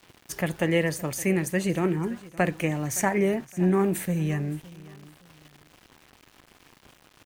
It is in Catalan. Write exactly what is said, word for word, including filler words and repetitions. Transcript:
les cartelleres dels cines de Girona perquè a la Salle no en feien.